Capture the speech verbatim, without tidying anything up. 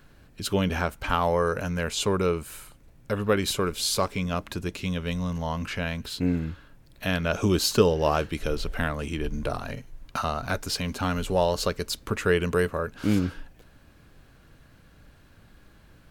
is going to have power, and they're sort of everybody's sort of sucking up to the King of England, Longshanks, mm. and uh, who is still alive because apparently he didn't die uh, at the same time as Wallace, like it's portrayed in Braveheart. Mm.